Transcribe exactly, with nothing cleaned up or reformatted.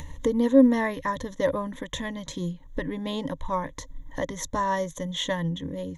They never marry out of their own fraternity, but remain apart, a despised and shunned race.